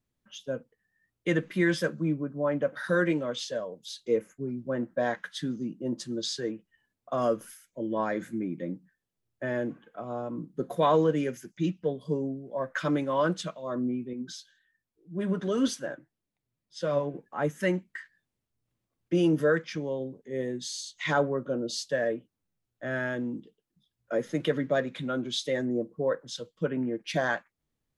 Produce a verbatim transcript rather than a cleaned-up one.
that it appears that we would wind up hurting ourselves if we went back to the intimacy of a live meeting. And um, the quality of the people who are coming on to our meetings, we would lose them. So I think being virtual is how we're going to stay. And I think everybody can understand the importance of putting your chat